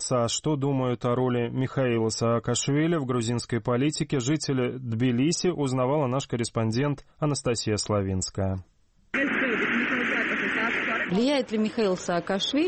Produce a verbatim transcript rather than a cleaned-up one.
Что думают о роли Михаила Саакашвили в грузинской политике, жители Тбилиси, узнавала наш корреспондент Анастасия Славинская. Влияет ли Михаил Саакашвили